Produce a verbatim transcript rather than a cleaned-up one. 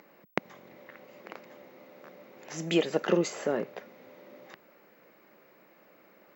сбер закрой сайт